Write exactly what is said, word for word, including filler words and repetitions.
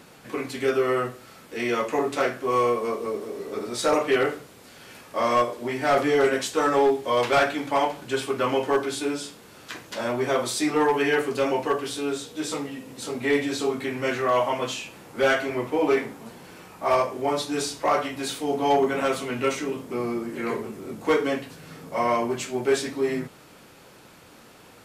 Putting together a uh, prototype uh, uh, setup here. Uh, we have here an external uh, vacuum pump just for demo purposes, and we have a sealer over here for demo purposes. Just some some gauges so we can measure out how much vacuum we're pulling. Uh, once this project is full go, we're going to have some industrial uh, you know equipment, uh, which will basically